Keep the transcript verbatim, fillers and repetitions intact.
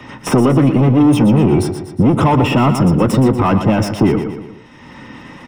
Celebrity interviews or news, you call the shots on what's in your podcast queue.